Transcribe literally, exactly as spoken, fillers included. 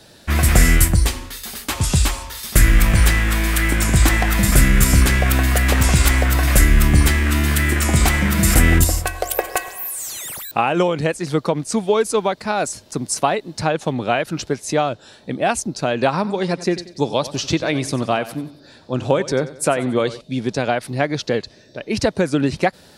Hallo und herzlich willkommen zu Voice Over Cars, zum zweiten Teil vom Reifen-Spezial. Im ersten Teil, da haben wir euch erzählt, woraus besteht eigentlich so ein Reifen. Und heute zeigen wir euch, wie wird der Reifen hergestellt. Da ich da persönlich gar